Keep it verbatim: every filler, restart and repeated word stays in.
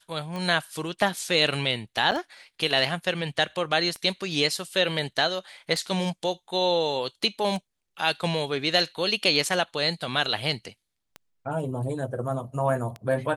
Es una fruta fermentada que la dejan fermentar por varios tiempos y eso fermentado es como un poco tipo un- ah, como bebida alcohólica y esa la pueden tomar la gente. Ah, imagínate, hermano. No, bueno, ven pues.